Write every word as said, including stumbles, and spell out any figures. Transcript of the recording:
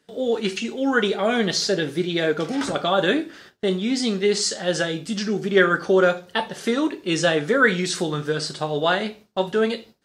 Or if you already own a set of video goggles like I do, then using this as a digital video recorder at the field is a very useful and versatile way of doing it